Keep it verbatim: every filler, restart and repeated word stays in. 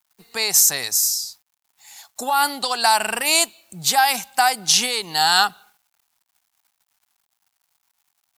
peces. Cuando la red ya está llena,